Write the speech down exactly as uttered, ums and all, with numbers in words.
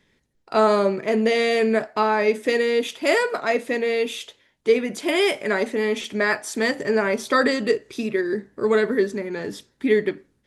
Um, and then I finished him, I finished David Tennant, and I finished Matt Smith, and then I started Peter, or whatever his name is. Peter De